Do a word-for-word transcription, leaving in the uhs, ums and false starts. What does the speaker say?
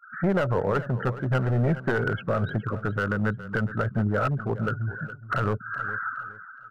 Fehler bei euch und plötzlich haben wir die nächste spanische Grippewelle mit dann vielleicht Milliardentoten. Also